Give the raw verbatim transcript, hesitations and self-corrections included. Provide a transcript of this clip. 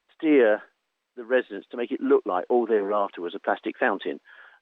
steer the residents to make it look like all they were after was a plastic fountain.